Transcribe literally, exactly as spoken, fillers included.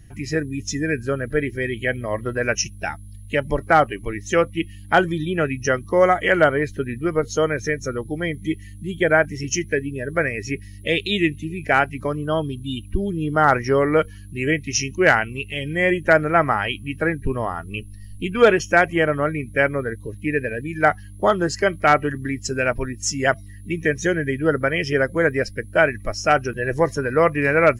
i servizi delle zone periferiche a nord della città, che ha portato i poliziotti al villino di Giancola e all'arresto di due persone senza documenti dichiaratisi cittadini albanesi e identificati con i nomi di Tuni Marjol, di venticinque anni, e Neritan Lamai, di trentuno anni. I due arrestati erano all'interno del cortile della villa quando è scattato il blitz della polizia. L'intenzione dei due albanesi era quella di aspettare il passaggio delle forze dell'ordine dalla